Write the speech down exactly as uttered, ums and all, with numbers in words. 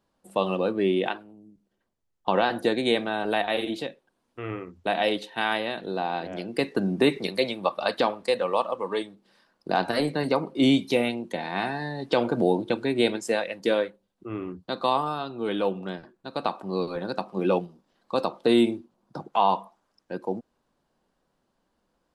phần là bởi vì anh hồi đó anh chơi cái game uh, Lineage á. Ừ. Lineage hai á là yeah. những cái tình tiết, những cái nhân vật ở trong cái The Lord of the Rings là anh thấy nó giống y chang cả trong cái bộ trong cái game anh xe anh chơi. Ừ. Nó có người lùn nè, nó có tộc người, nó có tộc người lùn, có tộc tiên, tộc orc, rồi cũng